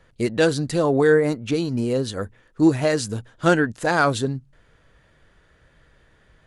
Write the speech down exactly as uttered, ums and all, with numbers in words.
It doesn't tell where Aunt Jane is or who has the hundred thousand.